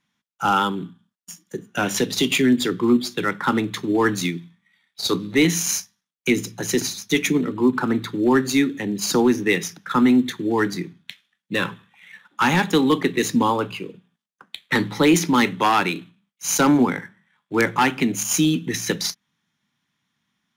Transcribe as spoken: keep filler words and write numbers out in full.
um, uh, substituents or groups that are coming towards you. So this is a substituent or group coming towards you, and so is this, coming towards you. Now, I have to look at this molecule and place my body somewhere where I can see the substituent